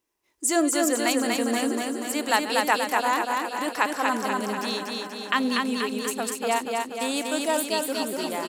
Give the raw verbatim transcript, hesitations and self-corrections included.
जों गोजोननाय मोनदोंमोन जेब्ला बे डाक्टारा रोखा खालामदोंमोन दि आंनि बिबैनि सावस्रिया जेबो गाज्रि गोहोम गैया।